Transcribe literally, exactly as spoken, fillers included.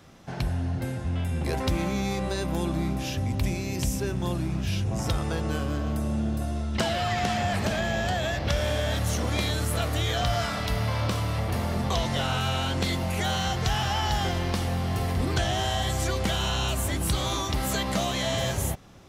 Jer ti me voliš i ti se moliš za mene. Neću izdati ja Boga nikada, neću gasit sunce koje